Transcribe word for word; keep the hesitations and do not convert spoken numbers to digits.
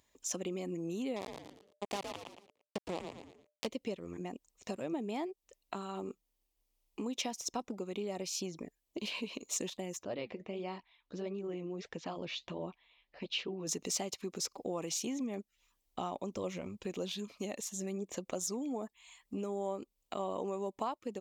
в современном мире товар. Это первый момент. Второй момент. Мы часто с папой говорили о расизме. Смешная история, когда я позвонила ему и сказала, что хочу записать выпуск о расизме, он тоже предложил мне созвониться по Zoom, но у моего папы